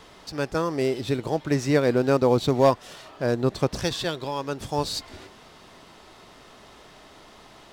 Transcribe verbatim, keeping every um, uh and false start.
Ce matin, mais j'ai le grand plaisir et l'honneur de recevoir euh, notre très cher grand rabbin de France,